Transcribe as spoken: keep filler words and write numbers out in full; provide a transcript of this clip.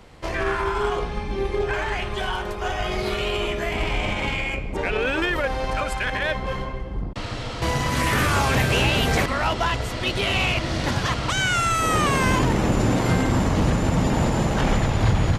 No! I don't believe it! Believe it, Toasterhead! Now let the age of robots begin!